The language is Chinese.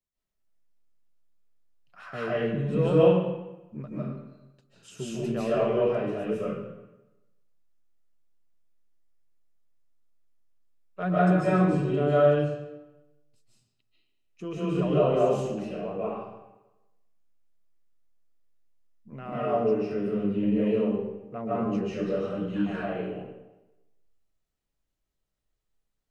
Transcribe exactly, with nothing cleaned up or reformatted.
海，海，你说你说麦麦薯薯条有条有海苔粉，那你这样子应该就是摇摇薯条吧？那我觉得你没有让我觉得很厉害哦。